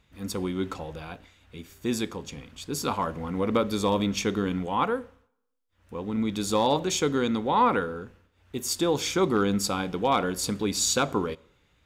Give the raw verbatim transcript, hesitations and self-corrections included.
And so we would call that a physical change. This is a hard one. What about dissolving sugar in water? Well, when we dissolve the sugar in the water, it's still sugar inside the water. It's simply separated.